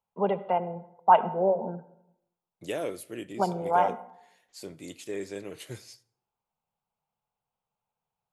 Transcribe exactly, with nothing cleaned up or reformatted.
would have been quite warm Yeah, it was pretty when decent. we We went. got some beach days in, which was